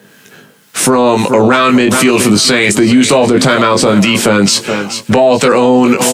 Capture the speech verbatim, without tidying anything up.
from around midfield for the Saints. They used all their timeouts on defense. Ball at their own